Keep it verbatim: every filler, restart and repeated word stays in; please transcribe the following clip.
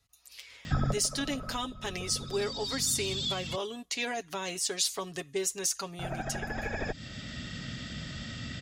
The student companies were overseen by volunteer advisors from the business community.